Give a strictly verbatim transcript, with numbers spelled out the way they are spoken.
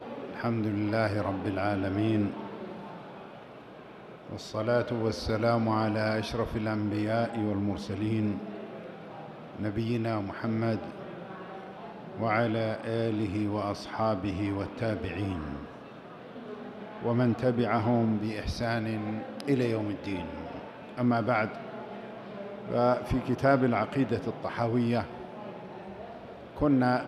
الحمد لله رب العالمين، والصلاة والسلام على أشرف الأنبياء والمرسلين نبينا محمد وعلى آله وأصحابه والتابعين ومن تبعهم بإحسان إلى يوم الدين. أما بعد، ففي كتاب العقيدة الطحاوية كنا